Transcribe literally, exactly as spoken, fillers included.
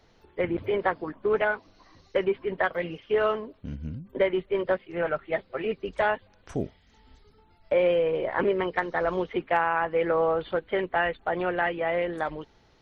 de distinta cultura, de distinta religión, uh-huh. de distintas ideologías políticas. Fuh. Eh, a mí me encanta la música de los ochenta española y a él la música